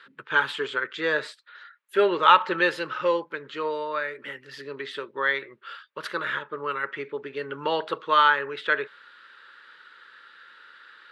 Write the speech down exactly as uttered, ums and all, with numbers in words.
The pastors are just filled with optimism, hope, and joy. Man, this is going to be so great. And what's going to happen when our people begin to multiply and we start to